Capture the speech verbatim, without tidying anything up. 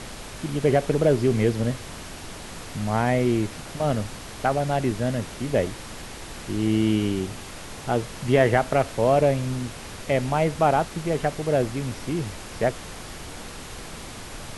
Queria viajar pelo Brasil mesmo, né? Mas, mano, tava analisando aqui, velho. E a, viajar pra fora em, é mais barato que viajar pro Brasil em si, certo?